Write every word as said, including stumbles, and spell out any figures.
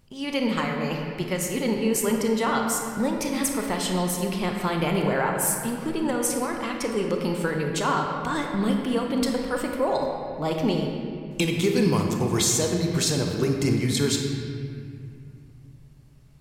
You didn't hire me because you didn't use LinkedIn Jobs. LinkedIn has professionals you can't find anywhere else, including those who aren't actively looking for a new job, but might be open to the perfect role, like me. In a given month, over seventy percent of LinkedIn users